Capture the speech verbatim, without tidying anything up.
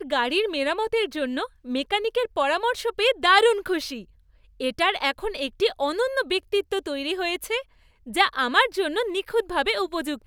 গাড়ির মেরামতের জন্য মেকানিকের পরামর্শ পেয়ে দারুণ খুশি। এটার এখন একটি অনন্য ব্যক্তিত্ব তৈরি হয়েছে যা আমার জন্য নিখুঁতভাবে উপযুক্ত।